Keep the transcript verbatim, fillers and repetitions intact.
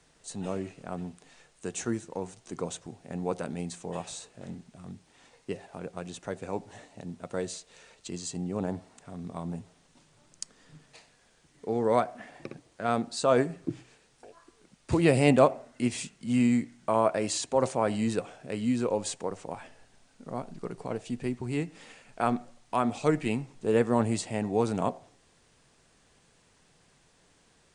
to know um, the truth of the gospel and what that means for us. And um, yeah, I, I just pray for help, and I praise Jesus in your name. Um, amen. All right. Um, so put your hand up if you are a Spotify user, a user of Spotify. All right, we've got quite a few people here. Um, I'm hoping that everyone whose hand wasn't up